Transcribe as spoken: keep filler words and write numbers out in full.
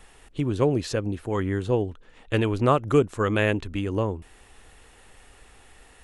He was only seventy-four years old, and it was not good for a man to be alone.